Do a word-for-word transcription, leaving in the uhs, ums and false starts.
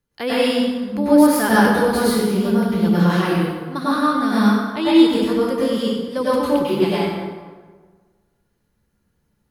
ꯑꯩ ꯕꯣꯁꯇ ꯑꯇꯣꯞꯄ ꯁꯨꯇꯤ ꯑꯃ ꯄꯤꯅꯕ ꯍꯥꯏꯌꯨ꯫ ꯃꯍꯥꯛꯅ ꯑꯩꯒꯤ ꯊꯕꯛꯇꯒꯤ ꯂꯧꯊꯣꯛꯈꯤꯕ ꯌꯥꯏ꯫